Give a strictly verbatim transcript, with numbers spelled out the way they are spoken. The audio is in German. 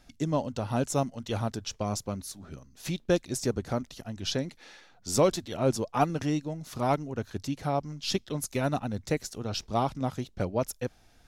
immer unterhaltsam und ihr hattet Spaß beim Zuhören. Feedback ist ja bekanntlich ein Geschenk. Solltet ihr also Anregungen, Fragen oder Kritik haben, schickt uns gerne eine Text- oder Sprachnachricht per WhatsApp